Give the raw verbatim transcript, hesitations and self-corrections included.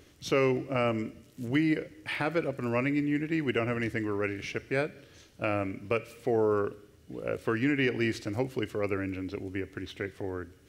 So um, we have it up and running in Unity. We don't have anything we're ready to ship yet. Um, but for, uh, for Unity at least, and hopefully for other engines, it will be a pretty straightforward